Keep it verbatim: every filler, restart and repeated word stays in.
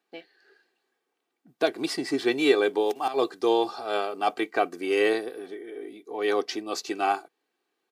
Nie. Tak myslím si, že nie, lebo málo kto napríklad vie o jeho činnosti na